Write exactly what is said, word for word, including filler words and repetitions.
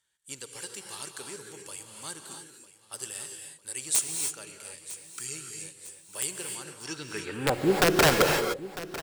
இந்த படத்தை பார்க்கவே ரொம்ப பயமா இருக்கு. அதுல நிறைய சூனியக்காரிங்க, பேய்ங்க, பயங்கரமான மிருகங்கள் எல்லாத்தையும் காட்டுறாங்க.